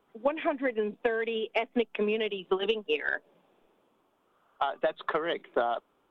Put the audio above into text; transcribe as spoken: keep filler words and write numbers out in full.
one hundred thirty ethnic communities living here. Uh, that's correct. Uh,